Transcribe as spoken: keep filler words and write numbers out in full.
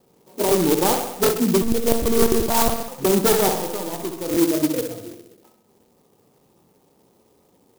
Crawl होगा, जबकि बिजली कंपनियों के पास बैंकों का पैसा वापस करने का भी पैसा नहीं।